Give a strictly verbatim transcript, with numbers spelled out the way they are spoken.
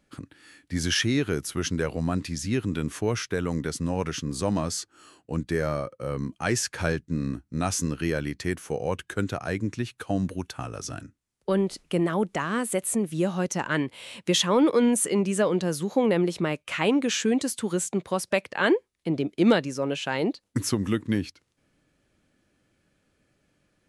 Diese Schere zwischen der romantisierenden Vorstellung des nordischen Sommers und der ähm, eiskalten, nassen Realität vor Ort könnte eigentlich kaum brutaler sein. Und genau da setzen wir heute an. Wir schauen uns in dieser Untersuchung nämlich mal kein geschöntes Touristenprospekt an, in dem immer die Sonne scheint. Zum Glück nicht.